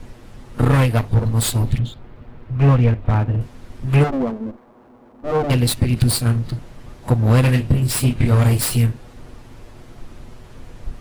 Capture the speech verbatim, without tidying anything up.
ruega por nosotros. Gloria al Padre, gloria al Hijo, gloria al Espíritu Santo, como era en el principio, ahora y siempre,